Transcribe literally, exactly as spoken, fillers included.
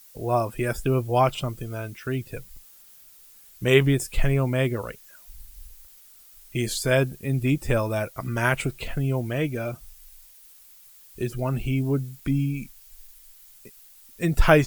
love. He has to have watched something that intrigued him. Maybe it's Kenny Omega right now. He said in detail that a match with Kenny Omega is one he would be enticed